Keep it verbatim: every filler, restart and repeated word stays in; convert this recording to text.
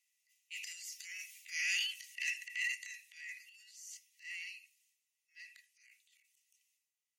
It was very good and edited by Louis A. MacArthur.